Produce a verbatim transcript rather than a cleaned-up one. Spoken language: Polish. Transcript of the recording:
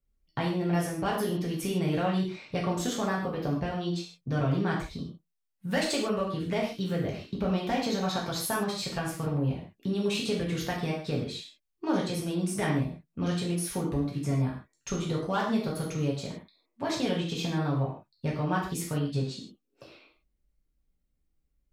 a innym razem bardzo intuicyjnej roli, jaką przyszło nam kobietom pełnić, do roli matki. Weźcie głęboki wdech i wydech i pamiętajcie, że wasza tożsamość się transformuje i nie musicie być już takie jak kiedyś. Możecie zmienić zdanie, możecie mieć swój punkt widzenia, czuć dokładnie to, co czujecie. Właśnie rodzicie się na nowo, jako matki swoich dzieci.